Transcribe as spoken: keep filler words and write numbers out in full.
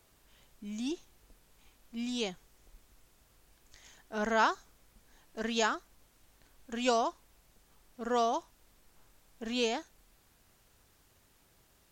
ли, ле, ра, ря, рё, ро, ре,